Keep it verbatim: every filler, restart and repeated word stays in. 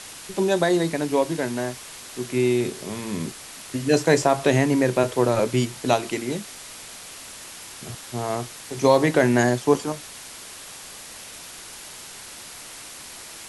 तुमने भाई भाई कहना जॉब ही करना है, क्योंकि बिजनेस का हिसाब तो है नहीं मेरे पास थोड़ा अभी फिलहाल के लिए। हाँ, तो जॉब ही करना है सोच रहा हूँ।